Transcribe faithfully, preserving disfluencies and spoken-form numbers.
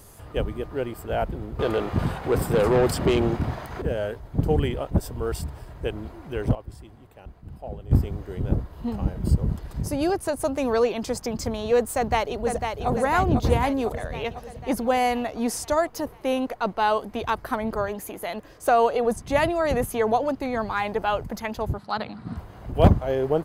Yeah, we get ready for that, and, and then with the roads being uh, totally submersed, then there's obviously you can't haul anything during that hmm. time. So, so you had said something really interesting to me. You had said that it was that it around was January that, is when you start to think about the upcoming growing season. So it was January this year. What went through your mind about potential for flooding? Well, I went